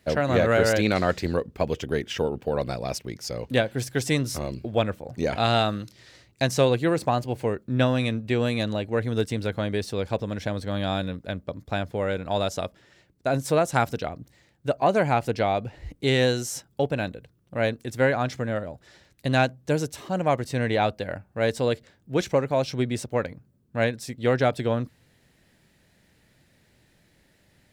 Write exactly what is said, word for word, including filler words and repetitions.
Charlene, yeah, right, Christine right. on our team wrote, published a great short report on that last week. So yeah, Christine's um, wonderful. Yeah. Um, and so like you're responsible for knowing and doing and like working with the teams at Coinbase to like help them understand what's going on and, and plan for it and all that stuff. And so that's half the job. The other half the job is open-ended, right? It's very entrepreneurial in that there's a ton of opportunity out there, right? So like which protocol should we be supporting, right? It's your job to go and